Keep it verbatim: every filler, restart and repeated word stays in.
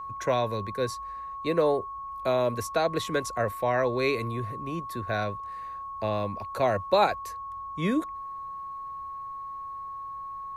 travel, because, you know, um, the establishments are far away and you need to have um, a car. But you